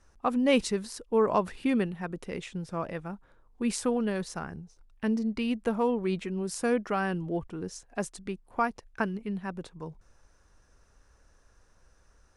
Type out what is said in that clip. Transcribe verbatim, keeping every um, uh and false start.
Of natives or of human habitations, however, we saw no signs, and indeed the whole region was so dry and waterless as to be quite uninhabitable.